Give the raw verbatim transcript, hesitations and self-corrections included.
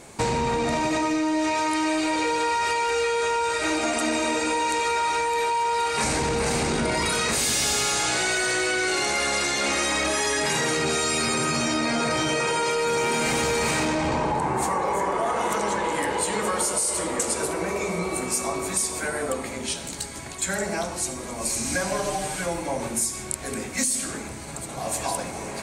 Turning out some of the most memorable film moments in the history of Hollywood.